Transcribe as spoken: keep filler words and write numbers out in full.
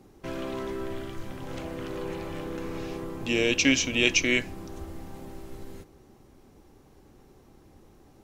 dieci su dieci.